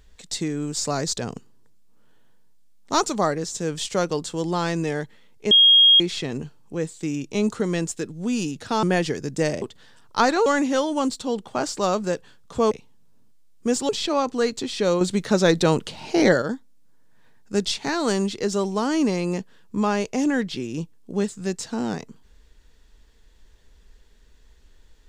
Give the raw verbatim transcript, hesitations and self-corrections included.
to Sly Stone. Lots of artists have struggled to align their inspiration with the increments that we can measure the day. I don't. Lauryn Hill once told Questlove that, quote, "Miss Lauren show up late to shows because I don't care. The challenge is aligning my energy with the time."